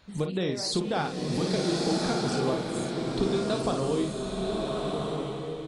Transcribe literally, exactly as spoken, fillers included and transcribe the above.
Vấn đề súng đạn với các yếu tố khác của dự luật, Thủ tướng đã phản hồi